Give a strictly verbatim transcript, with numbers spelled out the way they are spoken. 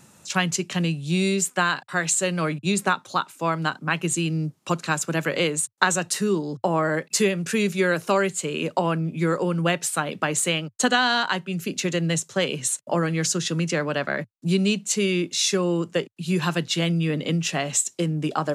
trying to kind of use that person or use that platform, that magazine, podcast, whatever it is, as a tool or to improve your authority on your own website by saying, ta-da, I've been featured in this place, or on your social media or whatever. You need to show that you have a genuine interest in the other